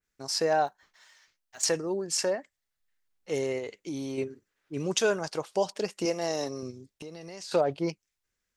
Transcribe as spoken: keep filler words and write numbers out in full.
no sea hacer dulce. eh, y, y muchos de nuestros postres tienen, tienen eso aquí.